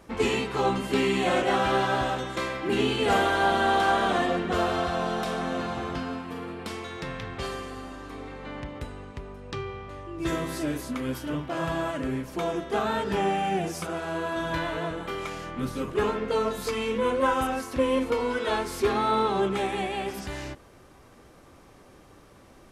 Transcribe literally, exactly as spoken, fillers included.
ti confiará mi alma. Dios es nuestro amparo y fortaleza, nuestro pronto auxilio en las tribulaciones.